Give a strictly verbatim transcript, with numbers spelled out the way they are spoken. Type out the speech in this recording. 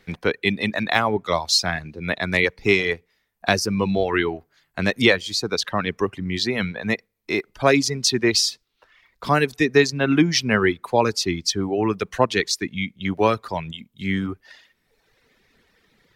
but in, in an hourglass sand, and they, and they appear as a memorial. And that, yeah, as you said, that's currently a Brooklyn museum, and it, it plays into this kind of, there's an illusionary quality to all of the projects that you, you work on. You, you